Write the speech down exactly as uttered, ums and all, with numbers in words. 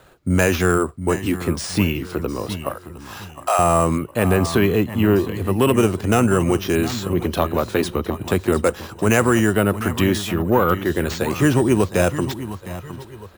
measure what you can see for the most part. Um, and then so it, you're, you have a little bit of a conundrum, which is, we can talk about Facebook in particular, but whenever you're going to produce your work, you're going to say, here's what we looked at from